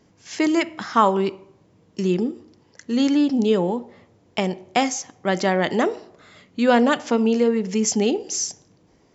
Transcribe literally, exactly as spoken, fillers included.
Philip Hoalim, Lily Neo, and S Rajaratnam you are not familiar with these names